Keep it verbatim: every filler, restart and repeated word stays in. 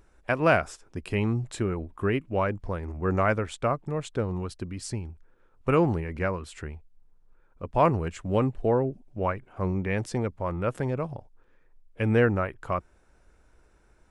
At last they came to a great wide plain, where neither stock nor stone was to be seen, but only a gallows tree, upon which one poor wight hung dancing upon nothing at all, and their knight caught